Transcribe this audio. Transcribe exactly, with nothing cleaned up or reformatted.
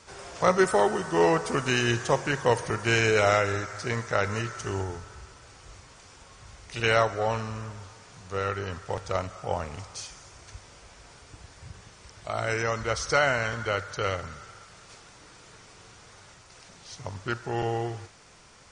Well, before we go to the topic of today, I think I need to clear one very important point. I understand that um, some people